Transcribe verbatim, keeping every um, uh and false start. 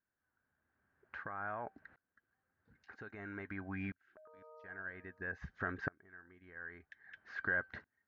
trial. So again, maybe we've, we've generated this from some intermediary script,